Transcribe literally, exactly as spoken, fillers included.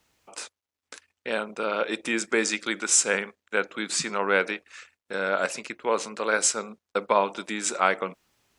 and uh, it is basically the same that we've seen already. Uh, I think it was on the lesson about these icons.